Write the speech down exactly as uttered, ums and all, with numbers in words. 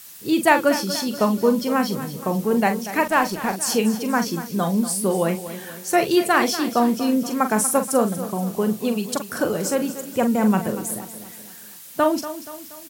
以早阁是四公斤，即马是两公斤，但较早是较轻，即马是浓缩的。所以以早的四公斤，即马甲缩做两公斤，因为足渴的，所以你点点嘛就会使。当